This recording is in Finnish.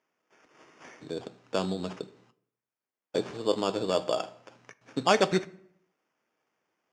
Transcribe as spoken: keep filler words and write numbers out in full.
Tämä on mun mielestä... Eikö se on aika hyvä päättää? Aika pitkä.